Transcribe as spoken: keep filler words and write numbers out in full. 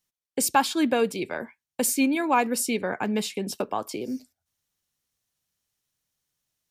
especially Bo Deaver, a senior wide receiver on Michigan's football team.